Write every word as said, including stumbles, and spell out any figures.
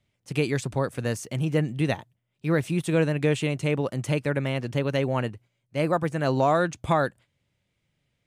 to get your support for this, and he didn't do that. He refused to go to the negotiating table and take their demands and take what they wanted. They represent a large part